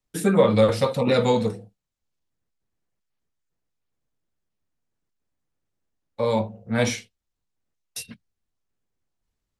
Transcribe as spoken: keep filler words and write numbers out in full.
فلفل ولا شطة اللي هي بودر؟ اه ماشي.